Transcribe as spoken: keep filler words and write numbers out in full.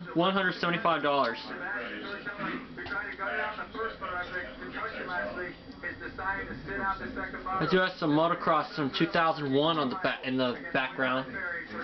one hundred seventy-five dollars. I do have some motocross from two thousand one on the back in the background.